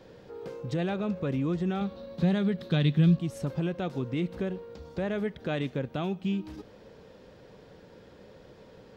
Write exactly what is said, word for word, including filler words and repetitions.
जलागम परियोजना पैराविट कार्यक्रम की सफलता को देखकर पैराविट कार्यकर्ताओं की